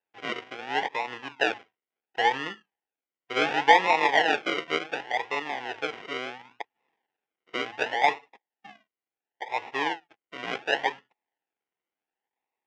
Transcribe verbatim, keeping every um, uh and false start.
يعني دي بتاعتي فاهمني؟ ريزيدان يعني غلط ترسم عشان يعني تحس انت معاك حسيت ان في حد